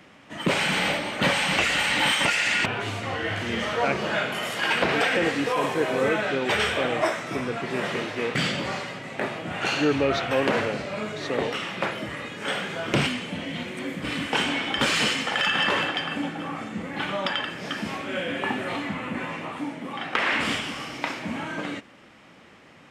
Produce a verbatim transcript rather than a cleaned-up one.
Kind of eccentric road built kind of in the position that you're most vulnerable. So